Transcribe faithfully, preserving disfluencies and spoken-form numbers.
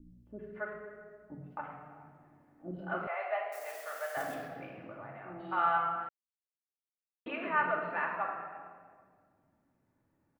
For, uh, okay, I've been to Pittsburgh, but that's just me. What do I know? Uh, do you have a backup